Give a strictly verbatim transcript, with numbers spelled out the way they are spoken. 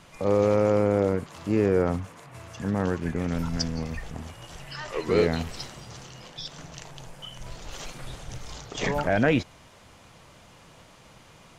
Uh, yeah. I'm not really doing anything anyway. So. Okay. Yeah. I know you.